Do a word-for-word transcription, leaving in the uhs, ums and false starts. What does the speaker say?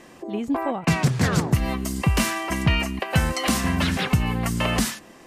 lesen vor.